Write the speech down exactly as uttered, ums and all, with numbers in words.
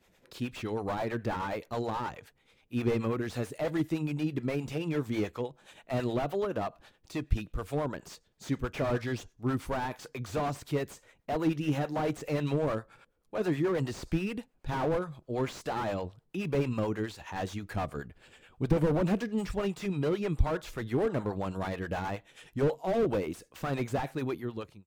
keeps your ride or die alive. eBay Motors has everything you need to maintain your vehicle and level it up to peak performance. Superchargers, roof racks, exhaust kits, L E D headlights, and more. Whether you're into speed, power, or style, eBay Motors has you covered. With over one hundred twenty-two million parts for your number one ride or die, you'll always find exactly what you're looking for.